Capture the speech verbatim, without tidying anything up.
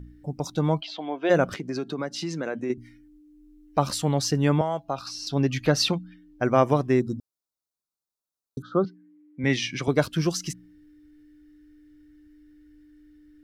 comportements qui sont mauvais, elle a pris des automatismes, elle a des, par son enseignement, par son éducation, elle va avoir des, des, des choses, mais je, je regarde toujours ce qui